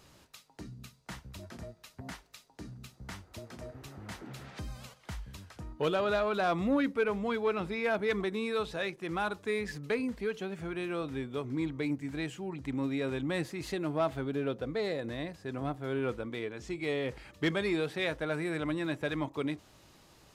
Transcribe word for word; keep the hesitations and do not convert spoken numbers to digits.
Hola, hola, hola, muy pero muy buenos días, bienvenidos a este martes veintiocho de febrero de dos mil veintitrés, último día del mes, y se nos va febrero también, ¿eh? Se nos va febrero también, así que bienvenidos, ¿eh? Hasta las diez de la mañana estaremos con esto.